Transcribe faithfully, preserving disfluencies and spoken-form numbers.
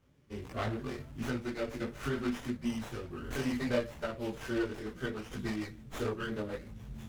privately. He says like, that's like a privilege to be sober. So do you think that that holds true, that it's like a privilege to be sober and to like